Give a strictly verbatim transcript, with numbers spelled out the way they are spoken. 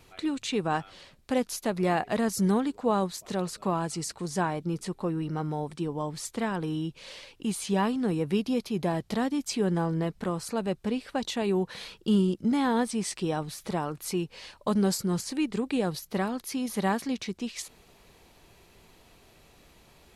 ključiva, predstavlja raznoliku australsko-azijsku zajednicu koju imamo ovdje u Australiji i sjajno je vidjeti da tradicionalne proslave prihvaćaju i neazijski Australci, odnosno svi drugi Australci iz različitih